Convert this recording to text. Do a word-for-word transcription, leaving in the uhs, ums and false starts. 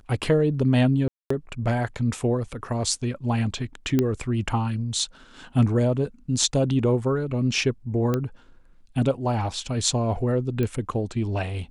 I carried the manuscript back and forth across the Atlantic two or three times, and read it and studied over it on shipboard, and at last I saw where the difficulty lay.